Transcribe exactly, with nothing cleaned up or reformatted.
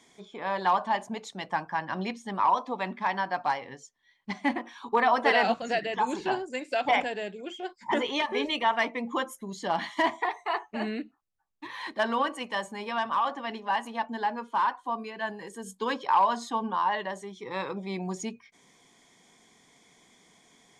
ich äh, lauthals mitschmettern kann. Am liebsten im Auto, wenn keiner dabei ist. Oder unter Oder der auch Dusche. Unter der Dusche? Singst du auch ja. unter der Dusche? Also eher weniger, weil ich bin Kurzduscher. Mhm. Da lohnt sich das nicht. Aber im Auto, wenn ich weiß, ich habe eine lange Fahrt vor mir, dann ist es durchaus schon mal, dass ich äh, irgendwie Musik